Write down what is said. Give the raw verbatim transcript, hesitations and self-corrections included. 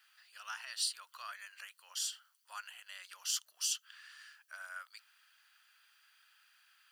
ja lähes jokainen rikos vanhenee joskus.